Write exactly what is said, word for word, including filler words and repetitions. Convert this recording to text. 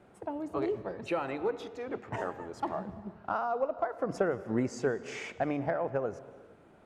It's always okay. me first. Johnny, what did you do to prepare for this part? uh, well, apart from sort of research, I mean, Harold Hill is